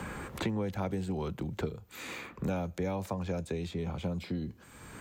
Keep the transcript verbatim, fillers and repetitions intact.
因为它便是我的独特。那不要放下这一些，好像去